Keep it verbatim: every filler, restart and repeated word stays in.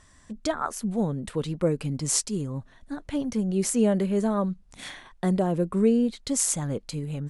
does want what he broke in to steal, that painting you see under his arm, and I've agreed to sell it to him.